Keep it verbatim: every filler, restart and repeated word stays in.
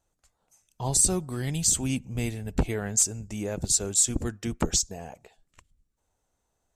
Also, Granny Sweet made an appearance in the episode Super Duper Snag.